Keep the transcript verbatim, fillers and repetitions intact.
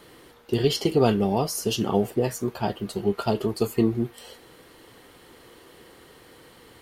Die richtige Balance zwischen Aufmerksamkeit und Zurückhaltung zu finden,